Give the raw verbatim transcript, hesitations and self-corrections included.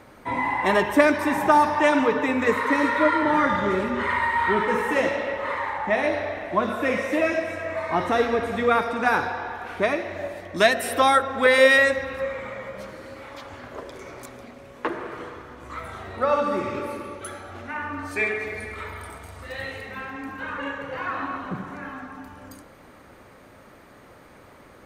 and attempt to stop them within this ten foot margin with a sit. Okay? Once they sit, I'll tell you what to do after that. Okay? Let's start with Rosie. Sit.